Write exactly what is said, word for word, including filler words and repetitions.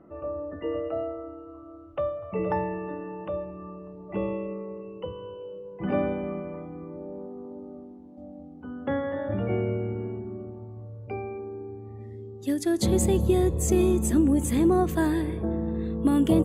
又再吹熄一支，怎會這麼快？望鏡